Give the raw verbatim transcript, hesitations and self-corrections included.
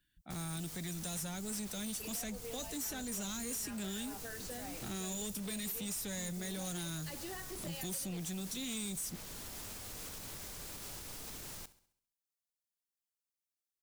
ah, no período das águas, então a gente consegue potencializar esse ganho. Ah, outro benefício é melhorar o consumo de nutrientes,